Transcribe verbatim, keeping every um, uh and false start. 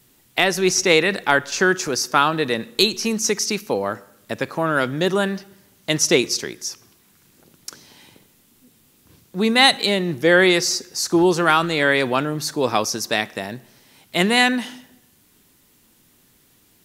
As we stated, our church was founded in eighteen sixty-four at the corner of Midland and State Streets. We met in various schools around the area, one-room schoolhouses back then, and then